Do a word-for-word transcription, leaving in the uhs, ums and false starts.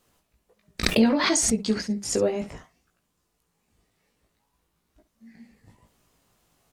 Iṛuḥ-as deg yiwet n teswiɛt.